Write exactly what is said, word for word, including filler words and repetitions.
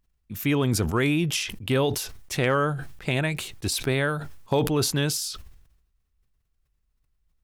feelings of rage, guilt, terror, panic, despair, hopelessness,